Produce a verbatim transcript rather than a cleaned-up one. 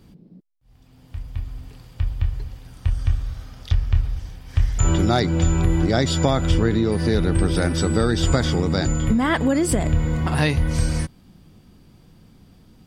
Tonight, the Icebox Radio Theater presents a very special event. Matt, what is it? I...